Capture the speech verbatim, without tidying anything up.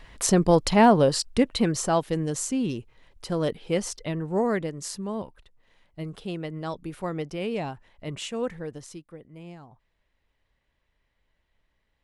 Simple Talus dipped himself in the sea, till it hissed and roared and smoked, and came and knelt before Medea and showed her the secret nail.